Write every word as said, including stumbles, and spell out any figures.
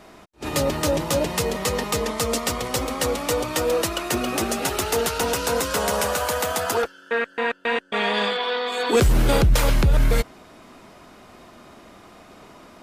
With